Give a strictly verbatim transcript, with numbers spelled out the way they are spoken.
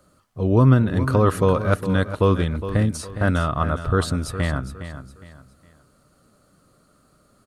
A woman in colorful ethnic clothing paints henna on a person's hand.